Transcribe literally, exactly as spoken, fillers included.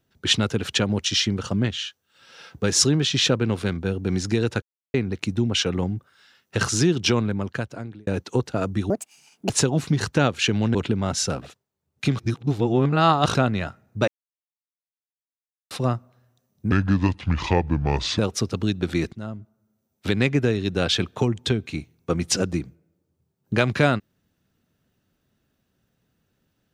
בשנת אלף תשע מאות שישים וחמש. ב-עשרים ושישה בנובמבר, במסגרת הקמפיין לקידום השלום, החזיר ג'ון למלכת אנגליה את אות האבירות, בצירוף מכתב שמונה אות למעשיו. כמדוברום לה אחניה, באפרה, נגד התמיכה במעשה ארצות הברית בווייטנאם, ונגד הירידה של קולד טורקי במצעדים. גם כאן,